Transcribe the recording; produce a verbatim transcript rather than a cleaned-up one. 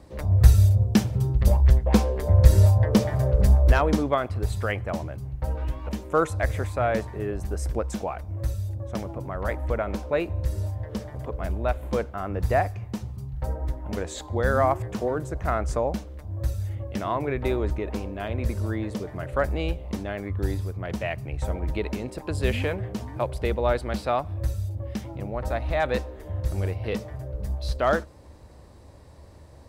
Now we move on to the strength element. The first exercise is the split squat. So I'm gonna put my right foot on the plate, I'll put my left foot on the deck, I'm gonna square off towards the console, and all I'm gonna do is get a ninety degrees with my front knee and ninety degrees with my back knee. So I'm gonna get it into position, help stabilize myself, and once I have it, I'm gonna hit start,